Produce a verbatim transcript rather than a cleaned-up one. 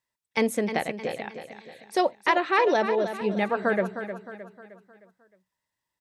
and synthetic data. So at a high level, if you've never heard of